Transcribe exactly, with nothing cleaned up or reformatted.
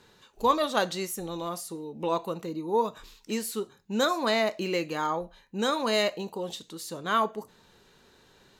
Como eu já disse no nosso bloco anterior, isso não é ilegal, não é inconstitucional, porque